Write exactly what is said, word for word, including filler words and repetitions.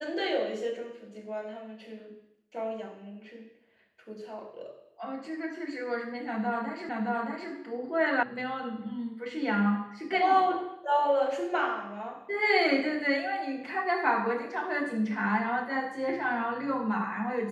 真的有一些政府机关他们去招羊去除草了。哦，这个确实我是没想到，但是想到，但是不会了，没有，嗯，不是羊，是更。哦，知道了，是马吗？对对对，因为你看在法国经常会有警察，然后在街上然后遛马，然后有